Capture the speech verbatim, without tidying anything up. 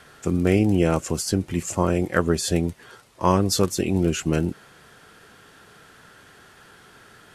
The mania for simplifying everything answered the Englishman.